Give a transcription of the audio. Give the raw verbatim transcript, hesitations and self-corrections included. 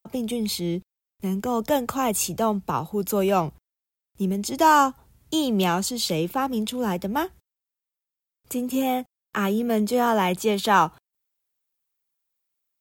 病菌时，能够更快启动保护作用。你们知道疫苗是谁发明出来的吗？今天阿姨们就要来介绍